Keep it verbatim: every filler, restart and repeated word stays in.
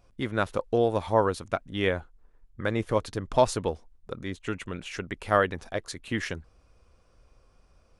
Even after all the horrors of that year, many thought it impossible that these judgments should be carried into execution.